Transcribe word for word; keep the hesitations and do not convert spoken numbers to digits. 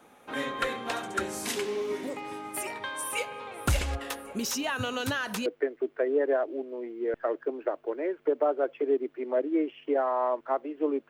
Pentru tăierea unui salcâm japonez pe baza cererii primăriei și a avizului